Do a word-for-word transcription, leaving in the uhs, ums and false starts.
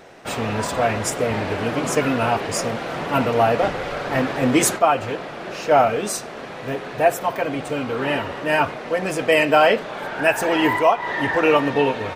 In the Australian standard of living, seven point five percent under Labor, and, and this budget shows that that's not going to be turned around. Now, when there's a Band-Aid, and that's all you've got, you put it on the bullet wound.